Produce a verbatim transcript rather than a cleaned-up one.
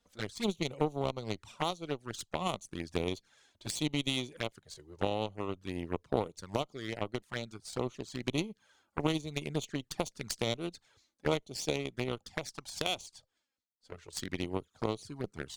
there seems to be an overwhelmingly positive response these days to C B D's efficacy. We've all heard the reports. And luckily, our good friends at Social C B D are raising the industry testing standards. They like to say they are test-obsessed. Social C B D works closely with their